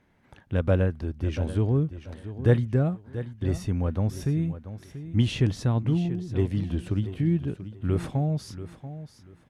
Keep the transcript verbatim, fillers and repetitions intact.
La balade des gens heureux, Dalida, Laissez-moi danser, Michel Sardou, Les villes de solitude, Le France,